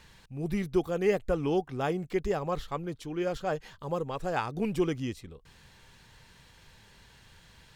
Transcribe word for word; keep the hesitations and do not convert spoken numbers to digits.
মুদির দোকানে একটা লোক লাইন কেটে আমার সামনে চলে আসায় আমার মাথায় আগুন জ্বলে গিয়েছিল।